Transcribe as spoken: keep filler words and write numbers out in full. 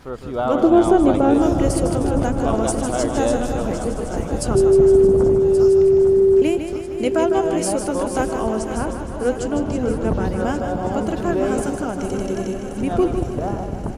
गत वर्ष नेपालमा प्रेस स्वतन्त्रताको अवस्था चिन्ताजनक भएको बताएको छ। नेपालमा प्रेस स्वतन्त्रताको अवस्था र चुनौतीहरूका बारेमा पत्रकार महासंघका अध्यक्ष विपुल